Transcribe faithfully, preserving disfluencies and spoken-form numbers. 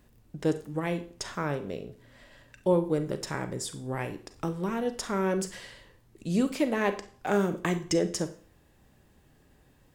the right timing or when the time is right. A lot of times you cannot um, identify